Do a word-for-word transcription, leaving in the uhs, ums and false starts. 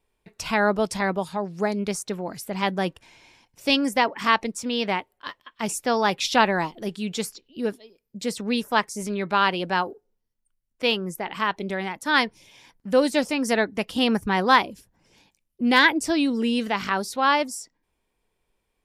terrible, terrible, horrendous divorce that had like things that happened to me that I, I still like shudder at. Like you just, you have just reflexes in your body about things that happened during that time. Those are things that are, that came with my life. Not until you leave the Housewives